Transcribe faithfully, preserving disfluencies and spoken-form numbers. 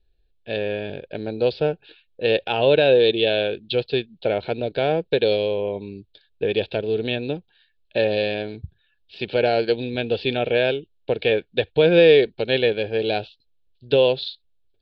eh, en Mendoza. Eh, ahora debería, yo estoy trabajando acá, pero mm, debería estar durmiendo. Eh, si fuera de un mendocino real, porque después de, ponerle desde las dos